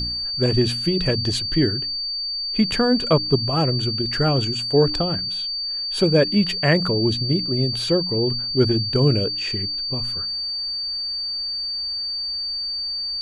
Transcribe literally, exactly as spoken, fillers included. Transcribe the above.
that his feet had disappeared, he turned up the bottoms of the trousers four times, so that each ankle was neatly encircled with a donut-shaped buffer.